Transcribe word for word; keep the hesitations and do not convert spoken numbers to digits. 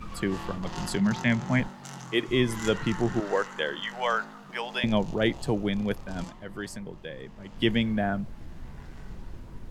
to from a consumer standpoint. It is the people who work there. You are building a right to win with them every single day by giving them